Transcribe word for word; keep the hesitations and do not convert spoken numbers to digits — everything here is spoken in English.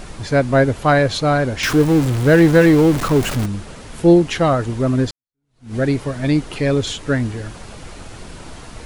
He sat by the fireside, a shriveled, very, very old coachman, full charged with reminiscences, ready for any careless stranger.